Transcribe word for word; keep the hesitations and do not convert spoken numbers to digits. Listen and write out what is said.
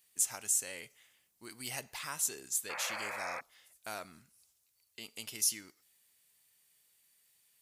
is how to say, we, we had passes that she gave out um, in, in case you